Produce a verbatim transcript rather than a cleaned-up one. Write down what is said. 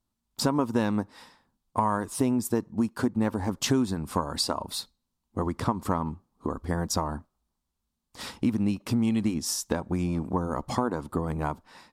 Some of them are things that we could never have chosen for ourselves, where we come from, who our parents are. Even the communities that we were a part of growing up